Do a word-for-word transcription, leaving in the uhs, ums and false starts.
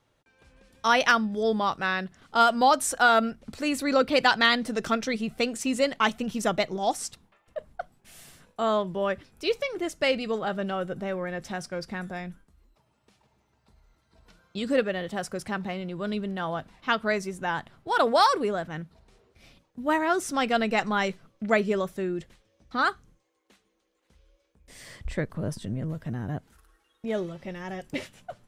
I am Walmart man. Uh, mods, um, please relocate that man to the country he thinks he's in. I think he's a bit lost. Oh boy. Do you think this baby will ever know that they were in a Tesco's campaign? You could have been in a Tesco's campaign and you wouldn't even know it. How crazy is that? What a world we live in. Where else am I gonna get my regular food? Huh? Trick question, you're looking at it. You're looking at it.